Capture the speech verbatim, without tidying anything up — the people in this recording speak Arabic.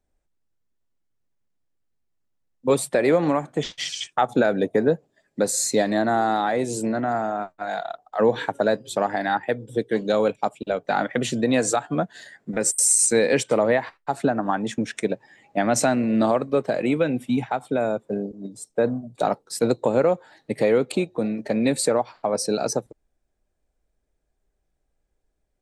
بص، تقريبا ما روحتش حفلة قبل كده. بس يعني انا عايز ان انا اروح حفلات بصراحة. يعني احب فكرة جو الحفلة وبتاع، ما بحبش الدنيا الزحمة. بس قشطة، لو هي حفلة انا ما عنديش مشكلة. يعني مثلا النهاردة تقريبا في حفلة في الاستاد بتاع استاد القاهرة لكايروكي. كن كان نفسي اروحها بس للاسف